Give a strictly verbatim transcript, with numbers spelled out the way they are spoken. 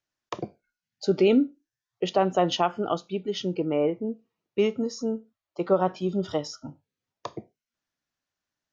Zudem bestand sein Schaffen aus biblischen Gemälden, Bildnissen, dekorativen Fresken.